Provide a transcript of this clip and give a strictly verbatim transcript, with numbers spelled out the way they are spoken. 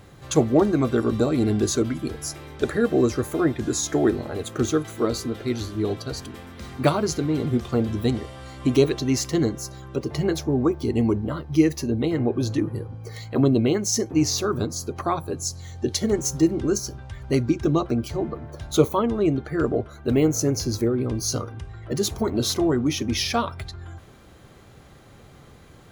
to warn them of their rebellion and disobedience. The parable is referring to this storyline. It's preserved for us in the pages of the Old Testament. God is the man who planted the vineyard. He gave it to these tenants, but the tenants were wicked and would not give to the man what was due him. And when the man sent these servants, the prophets, the tenants didn't listen. They beat them up and killed them. So finally in the parable, the man sends his very own son. At this point in the story, we should be shocked